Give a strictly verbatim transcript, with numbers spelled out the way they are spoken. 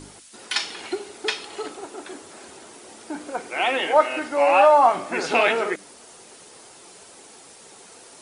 That ain't what could go wrong?